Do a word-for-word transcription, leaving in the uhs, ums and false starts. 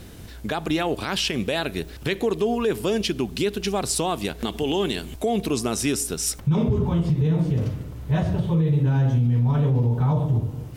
Gabriel Rauschenberg recordou o levante do gueto de Varsóvia, na Polônia, contra os nazistas. Não por coincidência, esta solenidade em memória ao Holocausto